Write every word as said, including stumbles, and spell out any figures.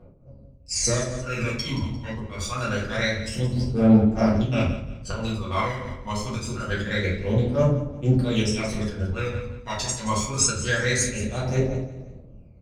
Certo negativo è una persona del creare sau izolare, măsuri de supraveghere electronică, fiindcă este absolut nevoie ca aceste măsuri să fie respectate